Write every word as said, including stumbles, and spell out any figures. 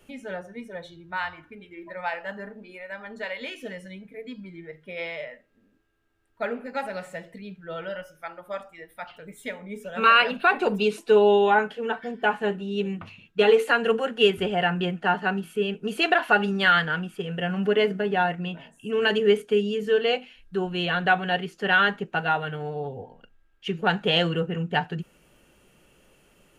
Sull'isola, sull'isola ci rimani, quindi devi trovare da dormire, da mangiare. Le isole sono incredibili perché qualunque cosa costa il triplo, loro si fanno forti del fatto che sia un'isola. Ma infatti ho visto anche una puntata di, di Alessandro Borghese che era ambientata, mi, sem- mi sembra a Favignana, mi sembra, non vorrei sbagliarmi, in una di queste isole dove andavano al ristorante e pagavano cinquanta euro per un piatto di